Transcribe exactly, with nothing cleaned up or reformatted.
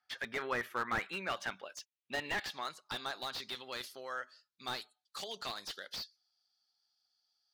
a giveaway for my email templates. Then next month, I might launch a giveaway for my cold calling scripts.